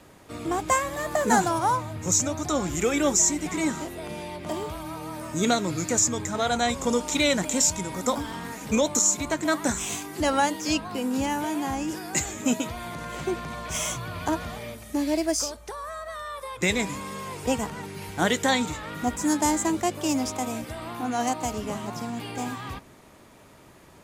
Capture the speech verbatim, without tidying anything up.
またあなたなの？星のことをいろいろ教えてくれよ。今も昔も変わらないこの綺麗な景色のこと、もっと知りたくなった。ロマンチック似合わない。あ、流れ星。ベネネ。ベガ。アルタイル。夏の大三角形の下で物語が始まって。